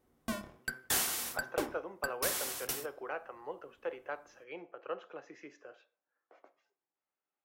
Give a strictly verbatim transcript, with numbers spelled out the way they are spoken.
Es tracta d'un palauet amb jardí decorat amb molta austeritat seguint patrons classicistes.